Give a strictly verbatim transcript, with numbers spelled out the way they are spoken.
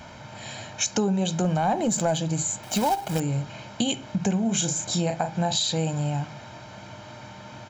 что между нами сложились теплые и дружеские отношения.